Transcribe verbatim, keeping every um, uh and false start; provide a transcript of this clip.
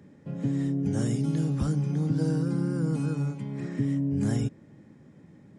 nine भन्नुला